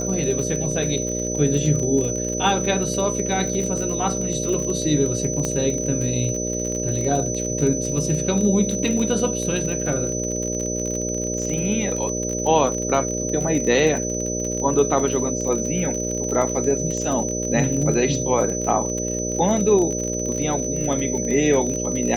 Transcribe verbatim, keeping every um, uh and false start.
corrida, você consegue corridas de rua. Ah, eu quero só ficar aqui fazendo o máximo de estrela possível, você consegue também, tá ligado? Tipo, então, se você fica muito, tem muitas opções, né, cara? Sim, ó, pra tu ter uma ideia, quando eu tava jogando sozinho, eu procurava fazer as missões, né? Uhum. Fazer a história e tal. Quando vinha algum amigo meu, algum familiar